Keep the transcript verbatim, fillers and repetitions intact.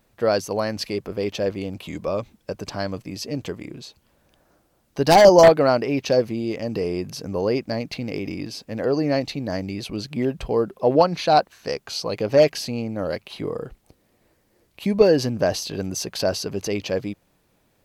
characterize the landscape of H I V in Cuba at the time of these interviews. The dialogue around H I V and AIDS in the late nineteen eighties and early nineteen nineties was geared toward a one-shot fix, like a vaccine or a cure. Cuba is invested in the success of its H I V